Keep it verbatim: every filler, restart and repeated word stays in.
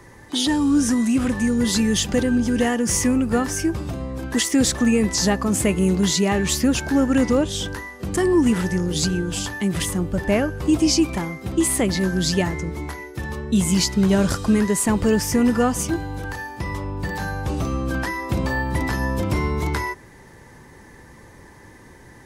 Já usa o livro de elogios para melhorar o seu negócio? Os seus clientes já conseguem elogiar os seus colaboradores? Tenha o livro de elogios em versão papel e digital e seja elogiado. Existe melhor recomendação para o seu negócio?